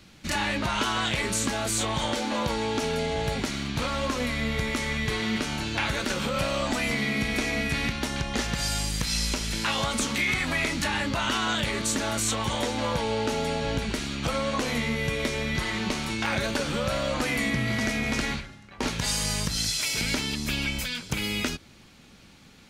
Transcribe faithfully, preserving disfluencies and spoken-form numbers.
Timer, it's not so low. Hurry, I got to hurry. I want to give in time, but it's not so low. Hurry, I got to hurry.